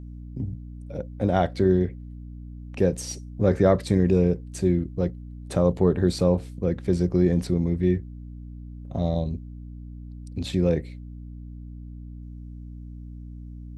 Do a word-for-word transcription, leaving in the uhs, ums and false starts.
an actor gets like the opportunity to to like teleport herself like physically into a movie. Um, and she like